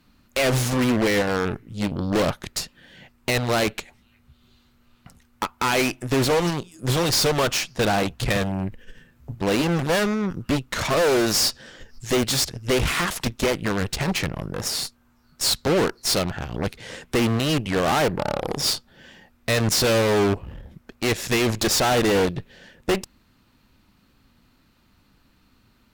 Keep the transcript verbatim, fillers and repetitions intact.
everywhere you looked. And like I there's only there's only so much that I can blame them, because they just they have to get your attention on this sport somehow. Like, they need your eyeballs. And so if they've decided they